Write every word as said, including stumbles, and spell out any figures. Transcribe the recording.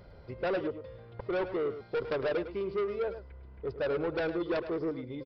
Yo creo que por tardar en quince días estaremos dando ya pues el inicio.